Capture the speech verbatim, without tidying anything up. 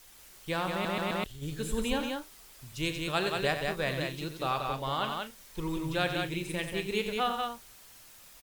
क्या मैं ठीक सुनिया जे कल डेथ वैली च तापमान तरुंजा डिग्री सेंटीग्रेड हा?